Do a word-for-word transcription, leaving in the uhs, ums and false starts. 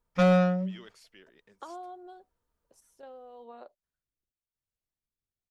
you experience? Um, so